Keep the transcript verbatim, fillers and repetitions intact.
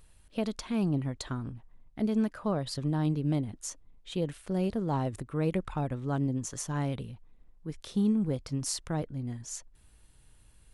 He had a tang in her tongue, and in the course of ninety minutes she had flayed alive the greater part of London society, with keen wit and sprightliness.